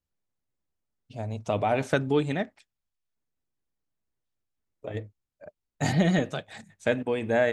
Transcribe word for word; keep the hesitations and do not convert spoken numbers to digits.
يعني طب عارف فات بوي هناك؟ طيب. طيب. فات بوي ده